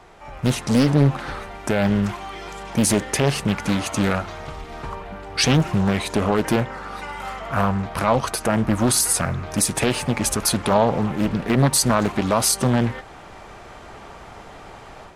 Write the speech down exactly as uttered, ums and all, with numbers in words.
nicht liegen, denn diese Technik, die ich dir schenken möchte heute, ähm, braucht dein Bewusstsein. Diese Technik ist dazu da, um eben emotionale Belastungen